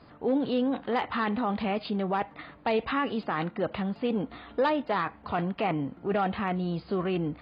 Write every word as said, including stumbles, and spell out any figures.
อุ๊งอิ๊งและพานทองแท้ชินวัตรไปภาคอีสานเกือบทั้งสิ้นไล่จากขอนแก่นอุดรธานีสุรินทร์